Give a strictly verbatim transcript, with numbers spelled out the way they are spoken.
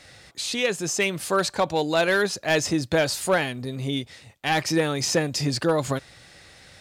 She has the same first couple of letters as his best friend, and he accidentally sent his girlfriend.